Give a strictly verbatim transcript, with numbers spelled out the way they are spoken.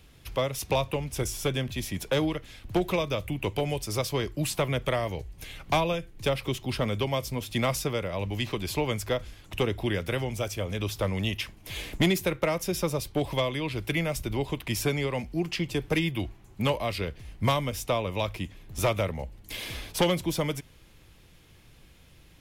s platom cez sedemtisíc eur pokladá túto pomoc za svoje ústavné právo. Ale ťažko skúšané domácnosti na severe alebo východe Slovenska, ktoré kúria drevom, zatiaľ nedostanú nič. Minister práce sa zas pochválil, že trináste dôchodky seniorom určite prídu. No a že máme stále vlaky zadarmo. Slovensku sa medzi